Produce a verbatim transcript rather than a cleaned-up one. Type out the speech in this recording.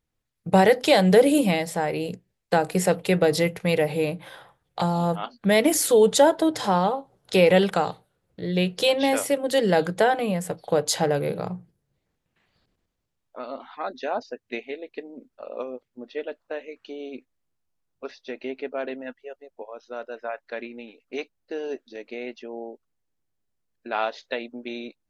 भारत के अंदर ही हैं सारी, ताकि सबके बजट में रहे। आ, हाँ। मैंने सोचा तो था केरल का, लेकिन अच्छा। ऐसे मुझे लगता नहीं है सबको अच्छा लगेगा। अ, हाँ जा सकते हैं, लेकिन अ, मुझे लगता है कि उस जगह के बारे में अभी हमें बहुत ज्यादा जानकारी नहीं है। एक जगह जो लास्ट टाइम भी